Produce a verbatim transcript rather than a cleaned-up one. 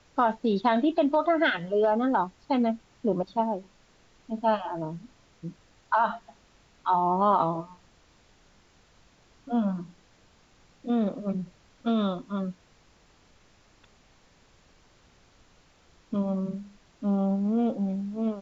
เกาะสีชังที่เป็นพวกทหารเรือนั่นเหรอใช่ไหมหรือไม่ใช่ไม่ใช่อะไรอ๋ออ๋ออ๋ออืมอืมอืมอืมอืมอืมอืมอืมอืม